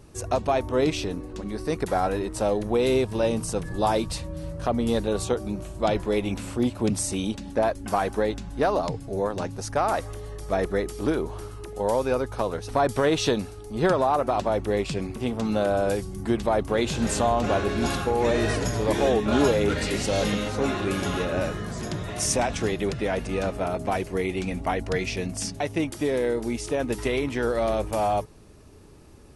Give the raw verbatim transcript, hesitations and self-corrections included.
It's a vibration. When you think about it, it's a wavelengths of light coming in at a certain vibrating frequency that vibrate yellow, or like the sky, vibrate blue, or all the other colors. Vibration. You hear a lot about vibration. Came from the Good Vibration song by the Beach Boys. So the whole New Age is uh, completely uh, saturated with the idea of uh, vibrating and vibrations. I think there we stand the danger of uh,